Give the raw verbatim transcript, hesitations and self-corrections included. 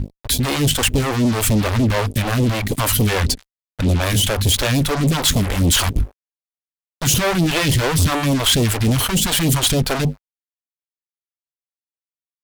de eerste speelronde van de handbal N L League afgewerkt en daarmee staat de strijd om het landskampioenschap. De Strolingen regio gaan maandag zeventien augustus weer van start tellen.